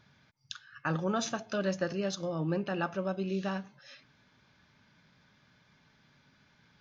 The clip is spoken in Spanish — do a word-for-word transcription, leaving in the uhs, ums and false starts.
Algunos factores de riesgo aumentan la probabilidad